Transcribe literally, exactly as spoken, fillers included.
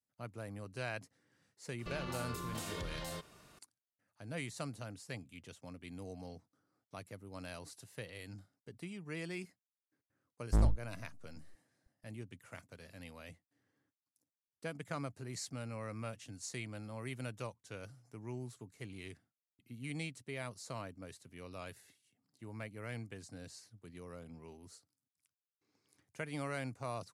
I blame your dad, so you better learn to enjoy it. I know you sometimes think you just want to be normal, like everyone else, to fit in, but do you really? Well, it's not going to happen, and you'd be crap at it anyway. Don't become a policeman or a merchant seaman or even a doctor. The rules will kill you. You need to be outside most of your life. You will make your own business with your own rules. Treading your own path